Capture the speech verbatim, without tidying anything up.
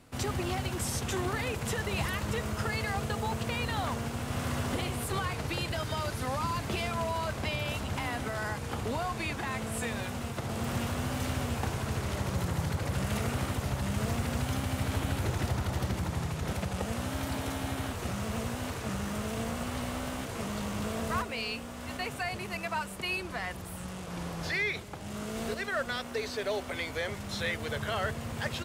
To be heading straight to the active crater of the volcano. This might be the most rock and roll thing ever. We'll be back soon. Rami, did they say anything about steam vents? See? Believe it or not, they said opening them, say with a car, actually